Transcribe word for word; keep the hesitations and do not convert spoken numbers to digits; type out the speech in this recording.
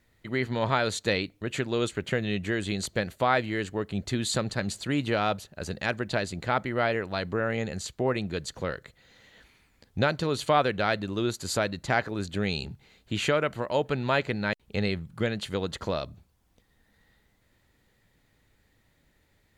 Degree from Ohio State, Richard Lewis returned to New Jersey and spent five years working two, sometimes three jobs as an advertising copywriter, librarian, and sporting goods clerk. Not until his father died did Lewis decide to tackle his dream. He showed up for open mic night in a Greenwich Village club.